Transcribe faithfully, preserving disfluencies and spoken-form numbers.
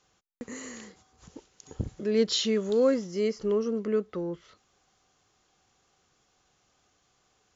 для чего здесь нужен bluetooth